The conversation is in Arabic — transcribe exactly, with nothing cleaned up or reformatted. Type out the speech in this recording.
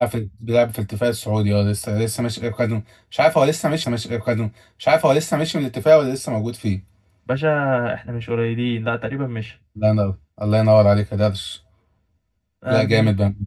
في بيلعب في الاتفاق السعودي. اه لسه لسه ماشي كان. مش عارف هو لسه ماشي ماشي كان. مش عارف هو لسه ماشي من الاتفاق ولا لسه موجود فيه. باشا، احنا مش قريبين، لا تقريبا مش. الله ينور الله ينور عليك يا درش. لا آه، جامد بقى.